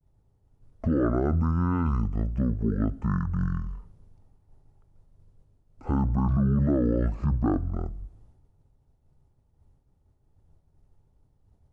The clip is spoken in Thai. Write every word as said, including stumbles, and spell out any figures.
ก่อนหน้านี้ทำตัวปกติดีใครไม่รู้เราว่าคิดแบบนั้น